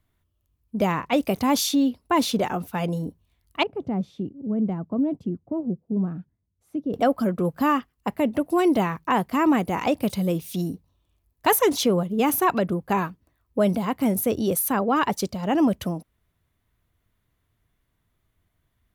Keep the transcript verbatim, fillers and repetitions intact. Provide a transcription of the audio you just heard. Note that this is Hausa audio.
da aikata shi ba shi da amfani. Aikata shi wanda gwamnati ko hukuma suke ɗaukar doka akan duk wanda aka kama da aikata laifi. Kasancewar ya saɓa doka, wanda hakan zai iya sawa a ci tarar mutum.